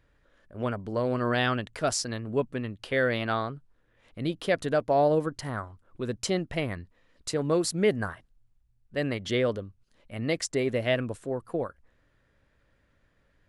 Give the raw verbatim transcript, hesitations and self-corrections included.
and went a-blowing around and cussing and whooping and carrying on, and he kept it up all over town with a tin pan till most midnight. Then they jailed him, and next day they had him before court.